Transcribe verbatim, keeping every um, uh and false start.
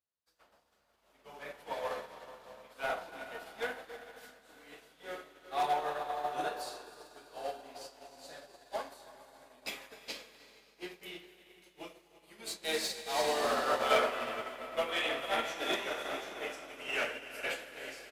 We go back to our example we have here. So we have here our bullets with all these sample points. If we would use as our uh, nonlinear function, the linear function, basically the uh, special case